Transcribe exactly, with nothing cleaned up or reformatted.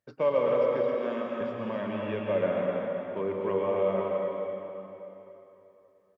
Esta la verdad es que es una, es una maravilla para poder probar